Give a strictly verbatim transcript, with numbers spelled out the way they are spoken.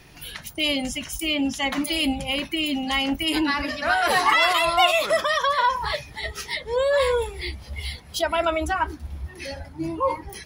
fifteen, sixteen, seventeen, eighteen, nineteen. Siya may maminsan.